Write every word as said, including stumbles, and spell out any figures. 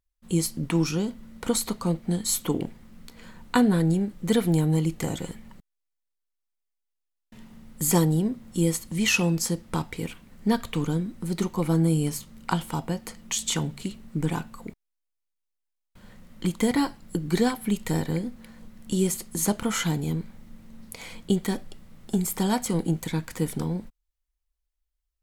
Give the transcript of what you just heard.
jest duży, prostokątny stół, a na nim drewniane litery. Za nim jest wiszący papier, na którym wydrukowany jest alfabet czcionki braku. Litera gra w litery i jest zaproszeniem, insta- instalacją interaktywną,